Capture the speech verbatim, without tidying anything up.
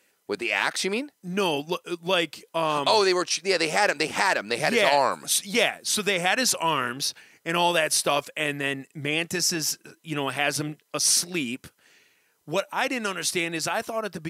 With the axe, you mean? No, like um, oh, they were yeah, they had him. They had him. They had yeah, his arms. Yeah, so they had his arms and all that stuff, and then Mantis is you know has him asleep. What I didn't understand is I thought at the